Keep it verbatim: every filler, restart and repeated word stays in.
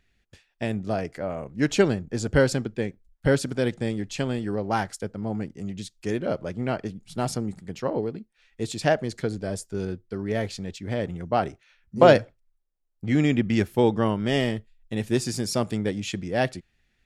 and like uh, you're chilling. It's a parasympathetic parasympathetic thing. You're chilling. You're relaxed at the moment, and you just get it up. Like you're not. It's not something you can control really. It's just happiness because that's the the reaction that you had in your body. But yeah. you need to be a full grown man, and if this isn't something that you should be acting.